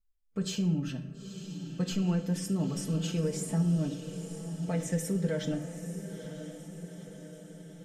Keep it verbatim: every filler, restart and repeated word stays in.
Почему же? Почему это снова случилось со мной? Пальцы судорожно